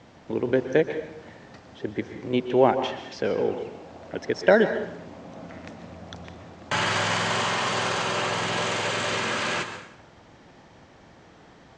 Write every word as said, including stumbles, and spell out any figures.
a little bit thick. Should be neat to watch. So let's get started.